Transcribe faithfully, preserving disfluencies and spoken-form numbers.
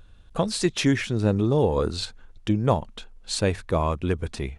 Constitutions and laws do not safeguard liberty.